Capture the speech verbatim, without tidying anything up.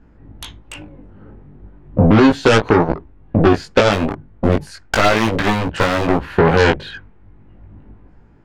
Blue circle dey stand with carry green triangle for head.